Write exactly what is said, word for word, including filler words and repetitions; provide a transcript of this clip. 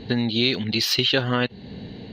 denn je um die Sicherheit